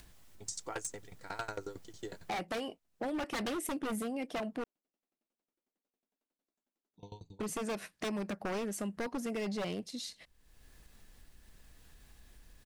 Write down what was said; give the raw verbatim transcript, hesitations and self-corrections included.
quase sempre em casa? O que que é? É, tem uma que é bem simplesinha, que é um uhum. precisa ter muita coisa, são poucos ingredientes.